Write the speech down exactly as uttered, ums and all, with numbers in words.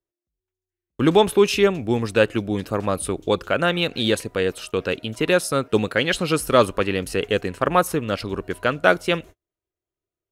В любом случае, будем ждать любую информацию от Konami, и если появится что-то интересное, то мы, конечно же, сразу поделимся этой информацией в нашей группе ВКонтакте.